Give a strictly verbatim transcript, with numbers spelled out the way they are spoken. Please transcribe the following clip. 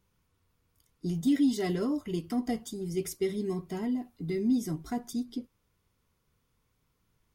Il dirige alors les tentatives expérimentales de mise en pratique